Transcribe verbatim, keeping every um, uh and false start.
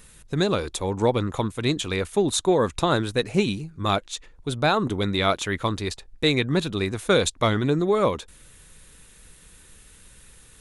The Miller told Robin confidentially a full score of times that he, March, was bound to win the archery contest, being admittedly the first bowman in the world.